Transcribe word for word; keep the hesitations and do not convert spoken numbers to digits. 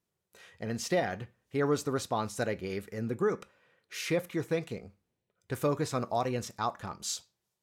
And instead, here was the response that I gave in the group. Shift your thinking to focus on audience outcomes.